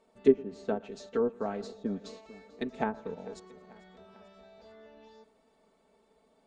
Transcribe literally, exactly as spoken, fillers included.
dishes such as stir-fry soups and casseroles.